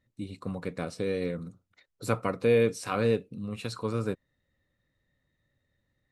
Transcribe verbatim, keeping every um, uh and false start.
y como que te hace, pues aparte sabe de muchas cosas de